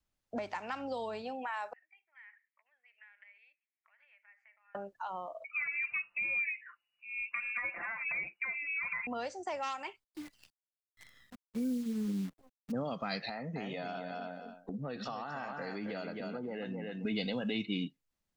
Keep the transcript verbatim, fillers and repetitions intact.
bảy tám năm rồi nhưng mà vẫn thích là có một dịp nào đấy có thể vào Sài Gòn ở mới trong Sài Gòn ấy. Nếu mà vài tháng thì uh, cũng hơi khó ha, tại bây giờ là cũng có gia đình. Bây giờ nếu mà đi thì